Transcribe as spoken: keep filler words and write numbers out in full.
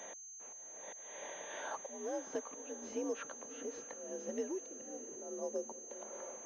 У нас закружит зимушка пушистая, заберу тебя на Новый год.